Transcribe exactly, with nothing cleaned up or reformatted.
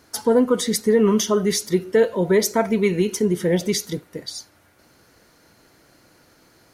Poden consistir en un sol districte o bé estar dividits en diferents districtes.